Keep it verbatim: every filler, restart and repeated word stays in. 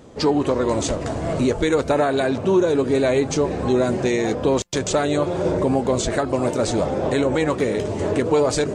Mucho gusto reconocerlo y espero estar a la altura de lo que él ha hecho durante todos estos años como concejal por nuestra ciudad. Es lo menos que, que puedo hacer.